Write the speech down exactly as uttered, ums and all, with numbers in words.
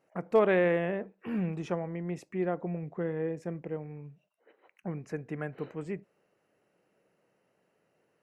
Attore, diciamo, mi, mi ispira comunque sempre un, un sentimento positivo.